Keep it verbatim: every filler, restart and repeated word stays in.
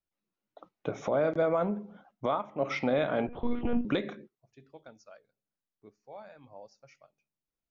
Der Feuerwehrmann warf noch schnell einen prüfenden Blick auf die Druckanzeige, bevor er im Haus verschwand.